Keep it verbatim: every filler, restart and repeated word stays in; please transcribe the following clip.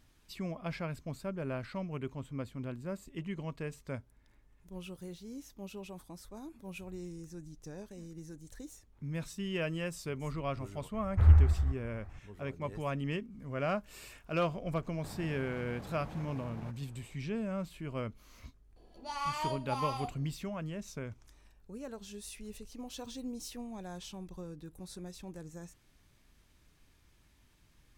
Achat responsable à la Chambre de consommation d'Alsace et du Grand Est. Bonjour Régis, bonjour Jean-François, bonjour les auditeurs et les auditrices. Merci Agnès, bonjour à Jean-François hein, qui était aussi euh, avec Agnès. Moi pour animer. Voilà. Alors on va commencer euh, très rapidement dans, dans le vif du sujet hein, sur, euh, sur d'abord votre mission Agnès. Oui, alors je suis effectivement chargée de mission à la Chambre de consommation d'Alsace